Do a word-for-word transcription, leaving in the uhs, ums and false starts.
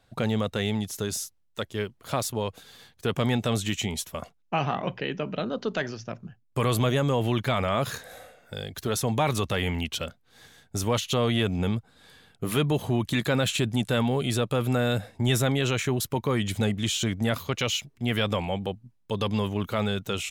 Nauka nie ma tajemnic to jest takie hasło, które pamiętam z dzieciństwa. Aha, okej, okay, dobra, no to tak zostawmy. Porozmawiamy o wulkanach, które są bardzo tajemnicze. Zwłaszcza o jednym. Wybuchł kilkanaście dni temu i zapewne nie zamierza się uspokoić w najbliższych dniach, chociaż nie wiadomo, bo podobno wulkany też